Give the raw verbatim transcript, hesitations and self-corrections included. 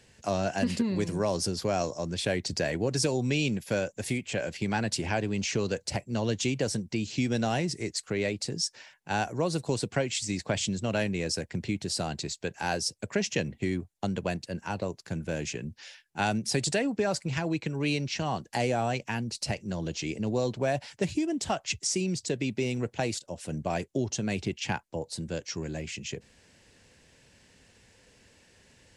uh, and with Roz as well on the show today. What does it all mean for the future of humanity? How do we ensure that technology doesn't dehumanize its creators? Uh, Roz, of course, approaches these questions not only as a computer scientist, but as a Christian who underwent an adult conversion. Um, so today we'll be asking how we can re-enchant A I and technology in a world where the human touch seems to be being replaced often by automated chatbots and virtual relationships.